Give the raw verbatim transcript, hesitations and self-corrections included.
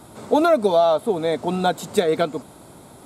女の子はそうね、こんなちっちゃい映画の時